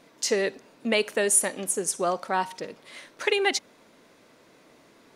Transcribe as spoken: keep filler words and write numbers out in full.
to make those sentences well-crafted. Pretty much